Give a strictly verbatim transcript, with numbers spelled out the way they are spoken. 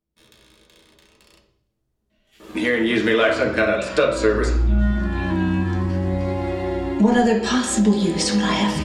Hearing use me like some kind of stud service. What other possible use would I have?